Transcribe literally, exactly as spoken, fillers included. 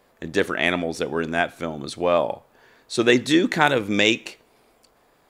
and different animals that were in that film as well. So they do kind of make